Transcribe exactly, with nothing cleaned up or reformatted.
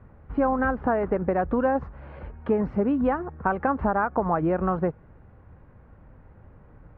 Hacia un alza de temperaturas que en Sevilla alcanzará, como ayer nos decía,